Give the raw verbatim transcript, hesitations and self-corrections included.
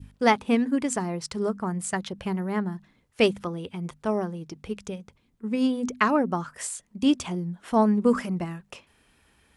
Let him who desires to look on such a panorama, faithfully and thoroughly depicted, read Auerbach's Die Thelme von Buchenberg.